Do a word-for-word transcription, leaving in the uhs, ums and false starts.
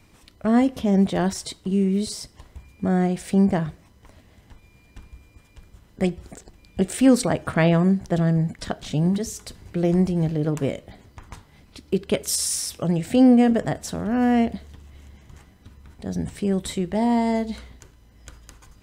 I can just use my finger. They, it feels like crayon that I'm touching, just blending a little bit. It gets on your finger, but that's all right. Doesn't feel too bad.